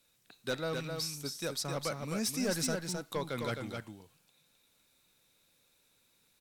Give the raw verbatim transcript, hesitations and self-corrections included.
Dalam, dalam setiap sahabat, sahabat mesti, mesti ada satu, ada satu kau akan gaduh. gaduh.